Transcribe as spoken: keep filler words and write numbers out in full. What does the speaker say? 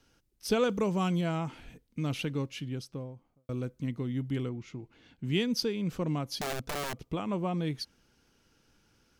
celebrowania naszego trzydziestoletniego jubileuszu. Więcej informacji na temat planowanych